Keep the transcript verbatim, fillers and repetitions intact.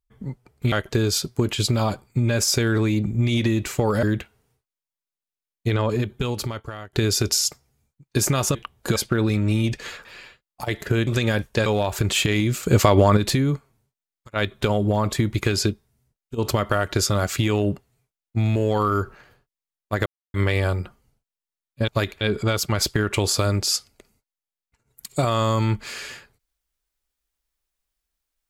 practice, which is not necessarily needed for every, you know, it builds my practice. It's it's not something I desperately need. I could think I'd go off and shave if I wanted to, but I don't want to because it builds my practice and I feel more like a man. And like that's my spiritual sense. Um